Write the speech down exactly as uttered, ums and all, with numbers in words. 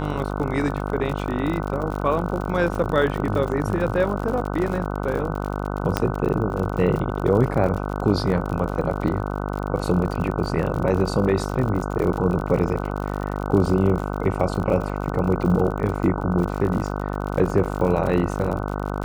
umas comidas diferentes aí e tal. Fala um pouco mais dessa parte aqui, talvez seja até uma terapia, né, pra ela. Com certeza, né? Tem... Eu encaro cozinhar como uma terapia. Eu gosto muito de cozinhar, mas eu sou meio extremista. Eu, quando, por exemplo, cozinho e faço um prato que fica muito bom, eu fico muito feliz. Mas se eu for lá e, sei lá,